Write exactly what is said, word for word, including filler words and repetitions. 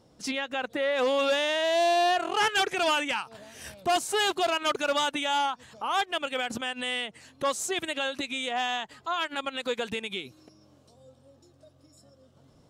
करते हुए run out करवा दिया, तौसीफ को रन आउट करवा दिया आठ नंबर के बैट्समैन ने। तौसीफ ने गलती की है, आठ नंबर ने कोई गलती नहीं की।